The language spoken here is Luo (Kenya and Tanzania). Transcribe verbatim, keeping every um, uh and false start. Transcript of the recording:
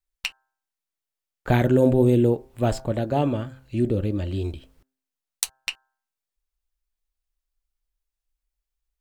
Kar lombo welo Vasco da Gama yudore Malindi.